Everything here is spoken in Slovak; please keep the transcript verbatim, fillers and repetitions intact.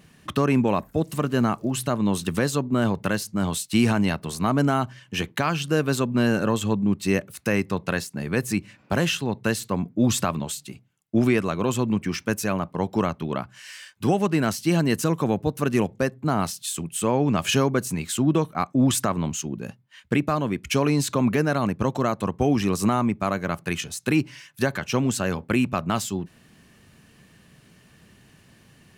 ktorým bola potvrdená ústavnosť väzobného trestného stíhania. To znamená, že každé väzobné rozhodnutie v tejto trestnej veci prešlo testom ústavnosti. Uviedla k rozhodnutiu špeciálna prokuratúra. Dôvody na stíhanie celkovo potvrdilo pätnásť sudcov na všeobecných súdoch a ústavnom súde. Pri pánovi Pčolínskom generálny prokurátor použil známy paragraf tri šesť tri, vďaka čomu sa jeho prípad na súd